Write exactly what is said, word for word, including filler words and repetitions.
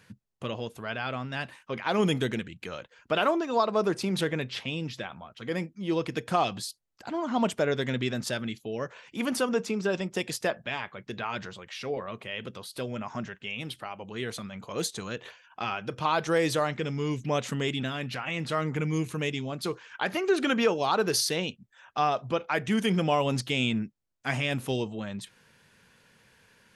put a whole thread out on that. Like, I don't think they're going to be good, but I don't think a lot of other teams are going to change that much. Like, I think you look at the Cubs, I don't know how much better they're going to be than seventy-four. Even some of the teams that I think take a step back, like the Dodgers, like, sure, okay, but they'll still win one hundred games probably or something close to it. Uh, the Padres aren't going to move much from eighty-nine. Giants aren't going to move from eighty-one. So I think there's going to be a lot of the same. Uh, but I do think the Marlins gain a handful of wins.